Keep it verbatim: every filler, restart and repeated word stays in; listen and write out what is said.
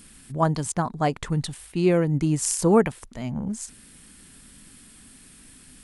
One does not like to interfere in these sort of things.